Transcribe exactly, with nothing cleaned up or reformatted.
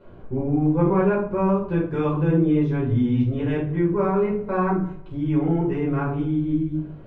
Ouvre-moi la porte, cordonnier joli, je n'irai plus voir les femmes qui ont des maris.